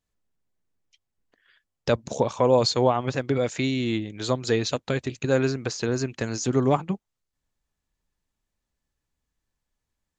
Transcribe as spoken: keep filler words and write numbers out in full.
طب خ- خلاص، هو عامة بيبقى فيه نظام زي سب تايتل كده، لازم بس لازم تنزله لوحده.